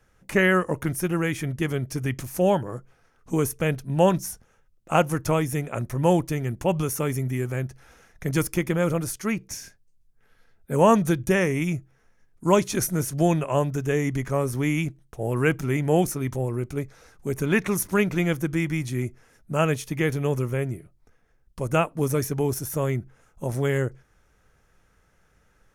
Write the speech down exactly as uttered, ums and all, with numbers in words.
care or consideration given to the performer who has spent months advertising and promoting and publicising the event can just kick him out on the street. Now on the day, righteousness won on the day because we, Paul Ripley, mostly Paul Ripley, with a little sprinkling of the B B G, managed to get another venue. But that was, I suppose, a sign of where